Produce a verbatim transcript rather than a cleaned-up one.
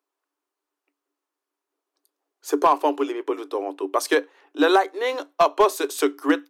C'est pas en forme pour les Maple Leafs de Toronto. Parce que le Lightning n'a pas ce, ce grit